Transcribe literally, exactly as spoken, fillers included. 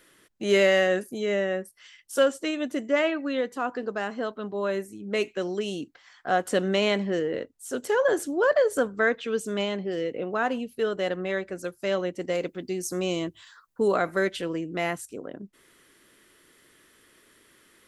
Yes, yes. So, Stephen, today we are talking about helping boys make the leap uh, to manhood. So, tell us, what is a virtuous manhood, and why do you feel that Americans are failing today to produce men who are virtually masculine?